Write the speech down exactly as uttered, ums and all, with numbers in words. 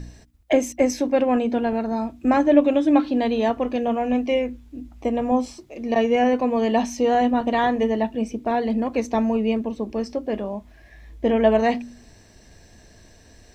Es, es súper bonito, la verdad. Más de lo que uno se imaginaría, porque normalmente tenemos la idea de como de las ciudades más grandes, de las principales, ¿no? Que están muy bien, por supuesto, pero, pero la verdad es